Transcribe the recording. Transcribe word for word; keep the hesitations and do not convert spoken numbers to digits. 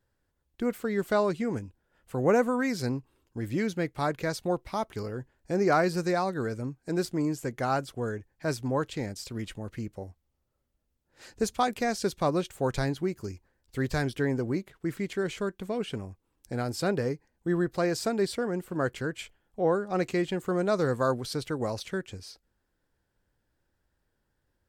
Do it for your fellow human. For whatever reason, reviews make podcasts more popular in the eyes of the algorithm, and this means that God's Word has more chance to reach more people. This podcast is published four times weekly. Three times during the week, we feature a short devotional, and on Sunday, we replay a Sunday sermon from our church, or on occasion from another of our sister Wells churches.